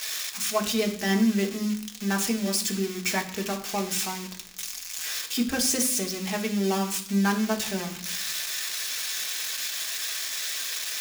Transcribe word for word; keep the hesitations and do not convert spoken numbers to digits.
Of what he had then written, nothing was to be retracted or qualified. He persisted in having loved none but her.